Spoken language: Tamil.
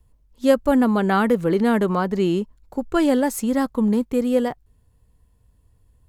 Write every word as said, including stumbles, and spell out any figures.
எப்ப நம்ம நாடு வெளிநாடு மாதிரி குப்பையெல்லாம் சீராக்கும்னே தெரியல.